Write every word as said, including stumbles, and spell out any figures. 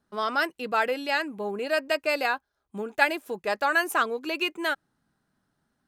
हवामान इबाडिल्ल्यान भोंवडी रद्द केल्या म्हूण तांणी फुक्या तोंडान सांगूंक लेगीत ना.